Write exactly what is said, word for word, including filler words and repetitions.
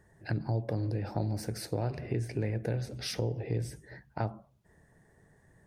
An openly homosexual, his letters show his